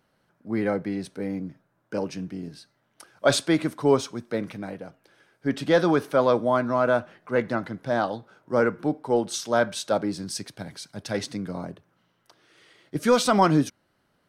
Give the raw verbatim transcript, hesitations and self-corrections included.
weirdo beers being Belgian beers. I speak, of course, with Ben Canada, who together with fellow wine writer Greg Duncan Powell wrote a book called Slab, Stubbies and Six Packs, a tasting guide. If you're someone who's